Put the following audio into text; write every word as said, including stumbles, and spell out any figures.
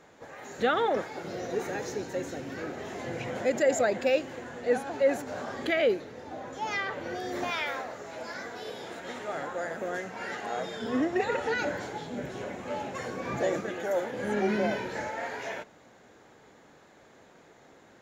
Don't. This actually tastes like cake. It tastes like cake? It's, it's cake. Yeah, me now. Corn, corn. Take a picture.